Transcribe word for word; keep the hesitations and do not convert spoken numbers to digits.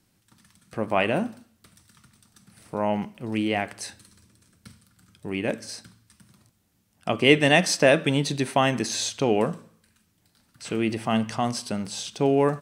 provider from React Redux. Okay, the next step, we need to define the store. So we define constant store